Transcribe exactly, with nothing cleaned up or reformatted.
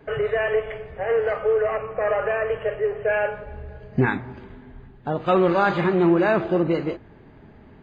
لذلك هل نقول أفطر ذلك الإنسان؟ نعم، القول الراجح أنه لا يفطر